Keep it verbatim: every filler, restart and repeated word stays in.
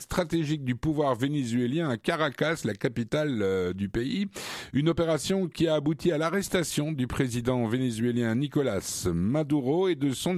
stratégique du pouvoir vénézuélien à Caracas, la capitale euh, du pays. Une opération qui a abouti à l'arrestation du président vénézuélien Nicolás Maduro et de son